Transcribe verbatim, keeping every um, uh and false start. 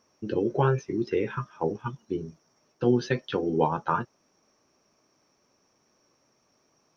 見到關小姐黑口黑面，都識做話打